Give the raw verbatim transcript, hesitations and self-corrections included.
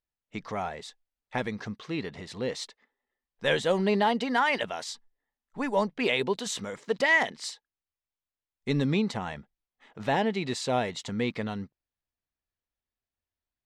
he cries, having completed his list. "There's only ninety-nine of us. We won't be able to smurf the dance." In the meantime, Vanity decides to make an un